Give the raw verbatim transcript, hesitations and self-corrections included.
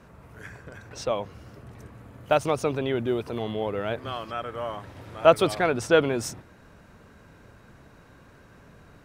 So that's not something you would do with the normal water, right? No, not at all. Not that's at what's all. kind of disturbing is